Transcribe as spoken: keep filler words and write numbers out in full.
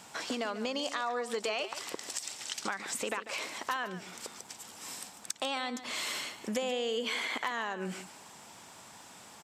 you know, many hours a day. Mar, stay back. Um, and they, um,